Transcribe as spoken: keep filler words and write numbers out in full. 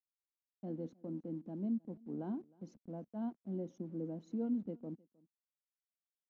El descontentament popular esclatà en les sublevacions de Constantí.